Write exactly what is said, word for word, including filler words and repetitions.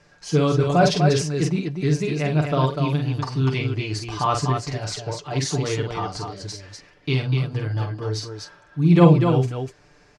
So the question is, is the, is the N F L even including these positive tests or isolated positives in their numbers? We don't know